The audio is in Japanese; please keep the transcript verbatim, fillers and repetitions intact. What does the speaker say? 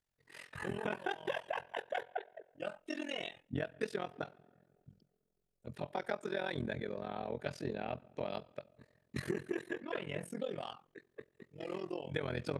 やってるね。やってしまった。パパ活じゃないんだけどな、おかしいなとはなった。すごいね、すごいわ。なるほど。でもね、ちょっと